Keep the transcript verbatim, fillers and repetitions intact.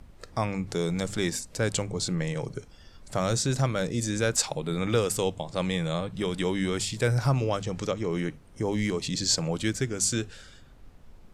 on 的 Netflix 在中国是没有的，反而是他们一直在炒的那个热搜榜上面，然后有鱿鱼游戏，但是他们完全不知道鱿鱼鱿鱼游戏是什么。我觉得这个是